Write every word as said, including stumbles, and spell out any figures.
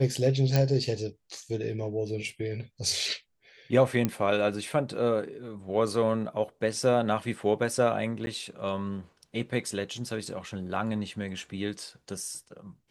Apex Legends hätte, ich hätte, würde immer Warzone spielen. Das, Ja, auf jeden Fall. Also ich fand äh, Warzone auch besser, nach wie vor besser eigentlich. Ähm, Apex Legends habe ich auch schon lange nicht mehr gespielt. Das ähm,